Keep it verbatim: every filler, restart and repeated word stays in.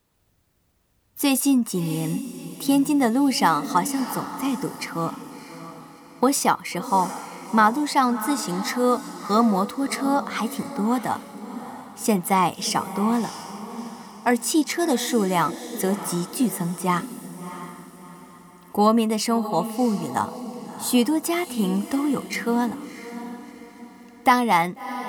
最近几年，天津的路上好像总在堵车。我小时候，马路上自行车和摩托车还挺多的，现在少多了，而汽车的数量则急剧增加。国民的生活富裕了，许多家庭都有车了。当然，